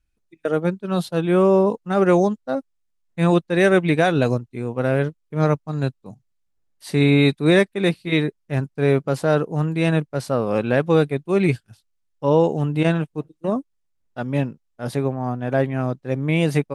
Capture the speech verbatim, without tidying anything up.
Y de repente nos salió una pregunta que me gustaría replicarla contigo para ver qué me respondes tú. Si tuvieras que elegir entre pasar un día en el pasado, en la época que tú elijas, o un día en el futuro, también, así como en el año tres mil,